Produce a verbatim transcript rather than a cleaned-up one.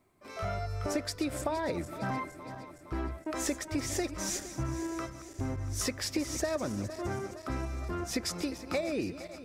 sixty-five, sixty-six, sixty-seven, sixty-eight.